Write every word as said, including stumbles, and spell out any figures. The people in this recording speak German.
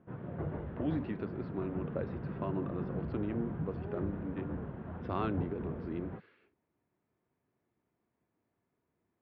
positiv das ist, mal nur dreißig zu fahren und alles aufzunehmen, was sich dann in den Zahlen, die wir dort sehen,